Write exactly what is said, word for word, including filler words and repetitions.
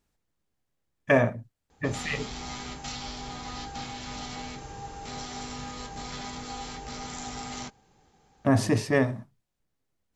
Eh, eh sì. Eh sì, sì.